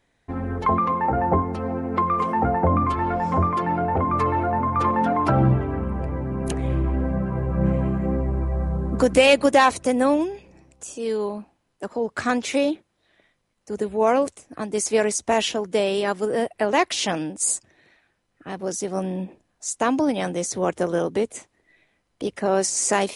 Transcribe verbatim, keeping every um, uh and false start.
Good day, good afternoon to the whole country, to the world on this very special day of elections. I was even stumbling on this word a little bit because I